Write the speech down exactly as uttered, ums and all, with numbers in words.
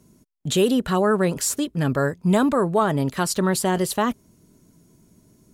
J D Power ranks Sleep Number number one in customer satisfaction.